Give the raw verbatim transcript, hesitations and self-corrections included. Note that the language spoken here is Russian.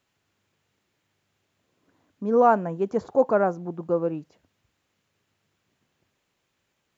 милана я тебе сколько раз буду говорить